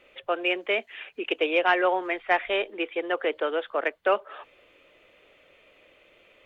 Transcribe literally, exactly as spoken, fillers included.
correspondiente y que te llega luego un mensaje diciendo que todo es correcto.